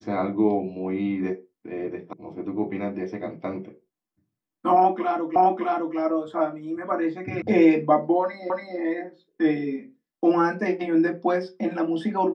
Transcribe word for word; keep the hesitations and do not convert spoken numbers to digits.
algo muy de, de, de no sé tú qué opinas de ese cantante. No, claro, claro, claro, claro. O sea, a mí me parece que eh, Bad Bunny es eh, un antes y un después en la música